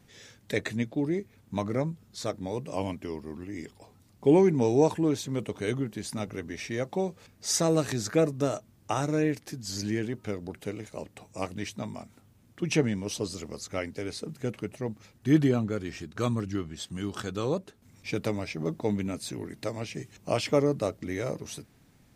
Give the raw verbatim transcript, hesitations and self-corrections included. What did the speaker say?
ტექნიკური, მაგრამ საკმაოდ ავანტიურული იყო. გოლოვინმა უახლოესი მეტოქე ეგვიპტის ნაკრები შეაქო, სალახის გარდა არაერთი ძლიერი ფეხბურთელი ყავთო, აღნიშნა მან. თუ ჩემი მოსაზრებაც გაინტერესებთ, გეტყვით, რომ დიდი ანგარიშით გამარჯვების მიუხედავად, შეთამაშება კომბინაციური თამაში აშკარად აკლია რუსეთს.